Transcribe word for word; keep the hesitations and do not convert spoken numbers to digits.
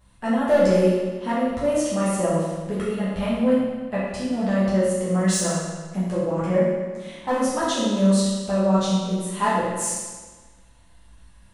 Another day, having placed myself between a penguin, Actinodontus demersa, and the water, I was much amused by watching its habits.